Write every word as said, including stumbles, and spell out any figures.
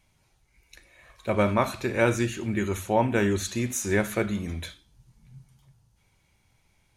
Dabei machte er sich um die Reform der Justiz sehr verdient.